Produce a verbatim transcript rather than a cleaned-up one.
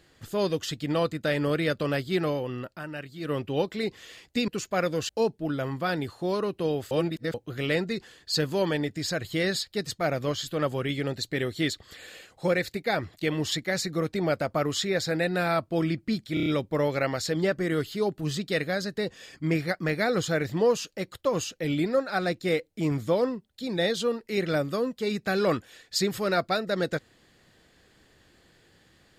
Ορθόδοξη κοινότητα ενορία των Αγίων Αναργύρων του Όκλη, τιμ τους παραδοσ όπου λαμβάνει χώρο το φόντι γλέντι, σεβόμενοι τις αρχές και τις παραδόσεις των Αβορίγινων της περιοχής. Χορευτικά και μουσικά συγκροτήματα παρουσίασαν ένα πολυπίκυλο πρόγραμμα σε μια περιοχή όπου ζει και εργάζεται μεγα, μεγάλος αριθμός εκτός Ελλήνων, αλλά και Ινδών, Κινέζων, Ιρλανδών και Ιταλών. Σύμφωνα πάντα με τα